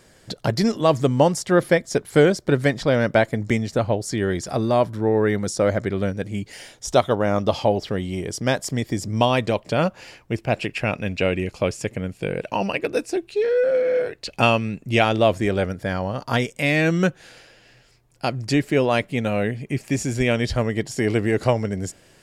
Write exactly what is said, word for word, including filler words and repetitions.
I didn't love the monster effects at first, but eventually I went back and binged the whole series. I loved Rory and was so happy to learn that he stuck around the whole three years. Matt Smith is my Doctor, with Patrick Troughton and Jodie a close second and third. Oh my God, that's so cute. Um, yeah, I love the eleventh hour. I am... I do feel like, you know, if this is the only time we get to see Olivia Colman in this